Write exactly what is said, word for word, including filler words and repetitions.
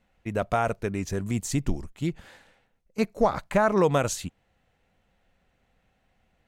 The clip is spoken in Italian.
da parte dei servizi turchi, e qua Carlo Marsini